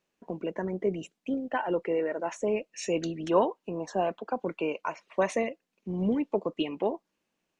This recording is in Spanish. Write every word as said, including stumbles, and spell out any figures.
completamente distinta a lo que de verdad se, se vivió en esa época, porque fue hace muy poco tiempo.